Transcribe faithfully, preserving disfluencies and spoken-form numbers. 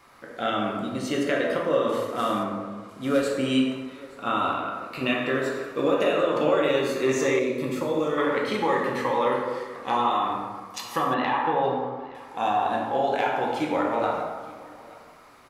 Um, you can see it's got a couple of um, U S B uh, connectors, but what that little board is, is a controller, a keyboard controller um, from an Apple, uh, an old Apple keyboard. Hold on.